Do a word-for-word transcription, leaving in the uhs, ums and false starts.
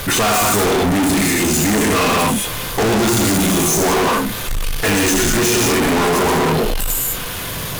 Classical music is Vietnam's oldest musical form and is traditionally more affordable.